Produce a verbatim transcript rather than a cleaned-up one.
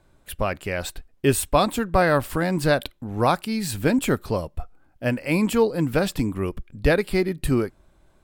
This podcast is sponsored by our friends at Rocky's Venture Club, an angel investing group dedicated to